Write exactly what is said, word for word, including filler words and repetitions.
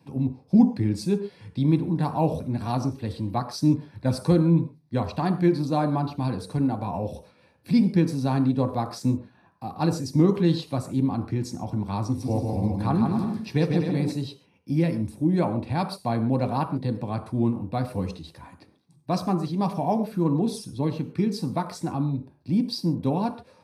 um Hutpilze, die mitunter auch in Rasenflächen wachsen. Das können ja Steinpilze sein manchmal, es können aber auch Fliegenpilze sein, die dort wachsen. Alles ist möglich, was eben an Pilzen auch im Rasen vorkommen kann. Schwerpunktmäßig eher im Frühjahr und Herbst bei moderaten Temperaturen und bei Feuchtigkeit. Was man sich immer vor Augen führen muss, solche Pilze wachsen am liebsten dort,